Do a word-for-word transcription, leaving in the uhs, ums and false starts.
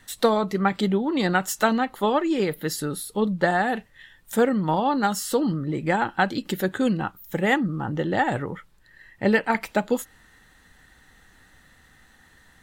stad i Makedonien att stanna kvar i Efesus och där förmana somliga att icke förkunna främmande läror eller akta på